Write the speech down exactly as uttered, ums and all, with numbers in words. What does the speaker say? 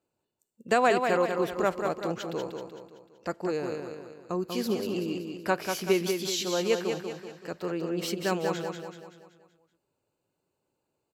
Давали короткую справку о том, что такое аутизм и как себя вести с человеком, который не всегда может.